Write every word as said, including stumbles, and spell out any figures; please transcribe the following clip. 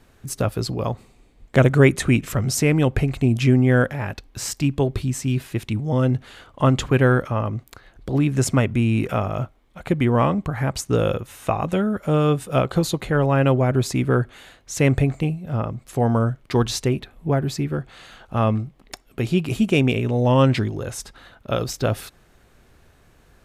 stuff as well. Got a great tweet from Samuel Pinkney Junior at Steeple P C fifty-one on Twitter. Um, believe this might be, uh, I could be wrong, perhaps the father of uh, Coastal Carolina wide receiver Sam Pinkney, um, former Georgia State wide receiver. Um, but he he gave me a laundry list of stuff